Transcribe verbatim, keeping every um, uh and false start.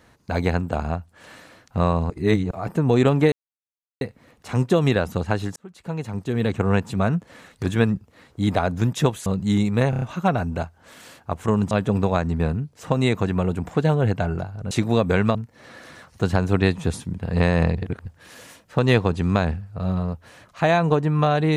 나게 한다. 어, 예, 하여튼 뭐 이런 게 장점이라서 사실 솔직한 게 장점이라 결혼했지만 요즘엔 이 나 눈치 없어 임에 화가 난다. 앞으로는 할 정도가 아니면 선의의 거짓말로 좀 포장을 해달라. 지구가 멸망 어떤 잔소리 해주셨습니다. 예, 선의의 거짓말, 어, 하얀 거짓말이